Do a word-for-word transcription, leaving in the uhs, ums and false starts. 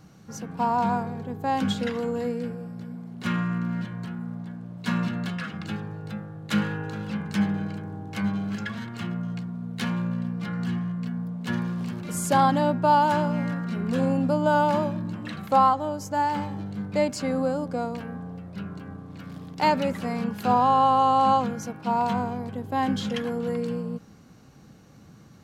apart eventually. The sun above, the moon below, follows that they too will go. Everything falls apart eventually.